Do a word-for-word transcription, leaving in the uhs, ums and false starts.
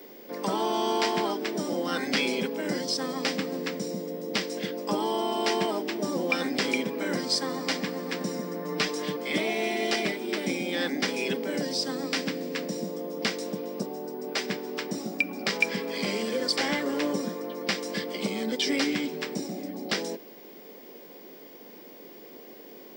Oh, I need a bird song. Oh, I need a bird song. Yeah, I need a bird song. Hey, little sparrow in the tree.